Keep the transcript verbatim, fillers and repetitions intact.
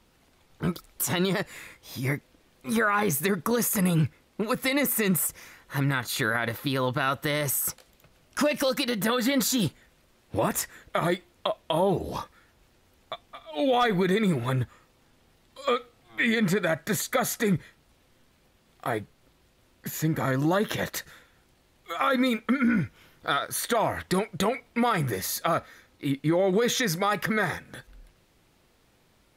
Tanya, your, your eyes, they're glistening with innocence. I'm not sure how to feel about this. Quick look at the doujinshi. What? I, uh, oh. Uh, why would anyone uh, be into that disgusting... I think I like it. I mean, uh, Star, don't, don't mind this. Uh, your wish is my command.